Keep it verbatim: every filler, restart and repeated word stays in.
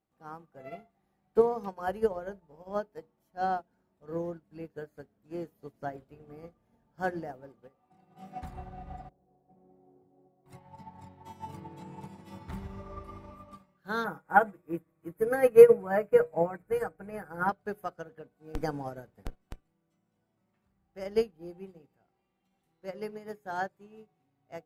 काम करें तो हमारी औरत बहुत अच्छा रोल प्ले कर सकती है सोसाइटी में हर लेवल पे। हाँ, अब इत, इतना ये हुआ है कि औरतें अपने आप पे फख्र करती हैं जब औरत है। पहले ये भी नहीं था। पहले मेरे साथ ही